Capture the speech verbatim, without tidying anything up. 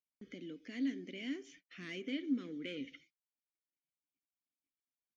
El local Andreas Heider Maurer.